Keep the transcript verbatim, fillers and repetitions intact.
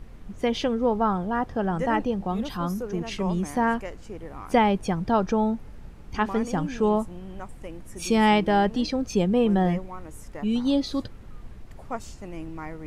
在圣若望拉特朗大殿广场主持弥撒。在讲道中，他分享说：“亲爱的弟兄姐妹们，与耶稣